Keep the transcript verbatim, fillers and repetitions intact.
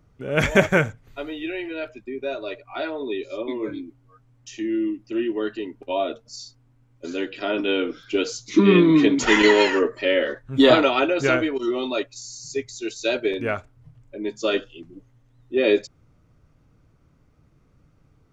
Well, I mean, you don't even have to do that. Like, I only own two, three working quads, and they're kind of just hmm. in continual repair. Yeah. I don't know. I know some yeah. people who own like six or seven. Yeah. And it's like, yeah, it's